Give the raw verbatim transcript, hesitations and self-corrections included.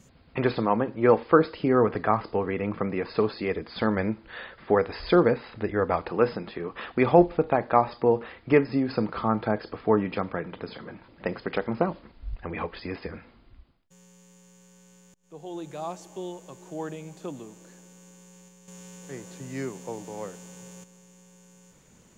In just a moment, you'll first hear with a gospel reading from the associated sermon for the service that you're about to listen to. We hope that that gospel gives you some context before you jump right into the sermon. Thanks for checking us out, and we hope to see you soon. The Holy Gospel according to Luke. Praise to you, O Lord.